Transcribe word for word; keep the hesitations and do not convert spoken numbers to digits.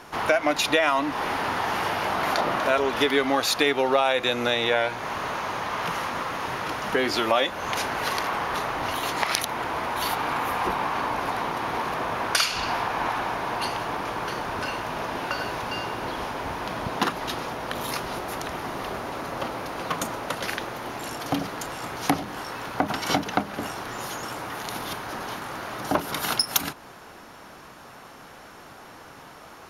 that much down. That'll give you a more stable ride in the uh, Razor Light.